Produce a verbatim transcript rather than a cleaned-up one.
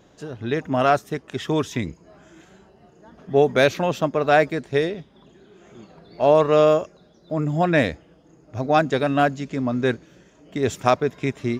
Late महाराज थे किशोर सिंह, वो वैष्णव संप्रदाय के थे और उन्होंने भगवान जगन्नाथ जी के मंदिर की स्थापित की थी।